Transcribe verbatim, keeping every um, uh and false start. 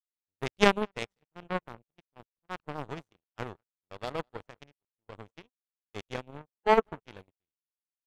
যেতিয়ানো tax ৰিফাণ্ডৰ কামখিনি তৎক্ষণাত কৰা হৈছিল আৰু লগালগ পইচাখিনি পঠিওৱা হৈছিল, তেতিয়া মোৰ বৰ ফূৰ্তি লাগিছিল।